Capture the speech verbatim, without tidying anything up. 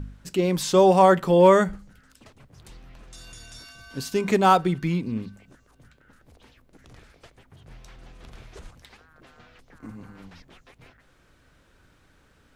This game's so hardcore. This thing cannot be beaten.